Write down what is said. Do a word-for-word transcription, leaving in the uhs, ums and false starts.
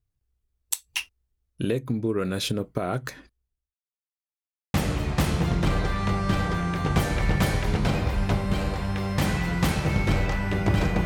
Lake Mburo National Park,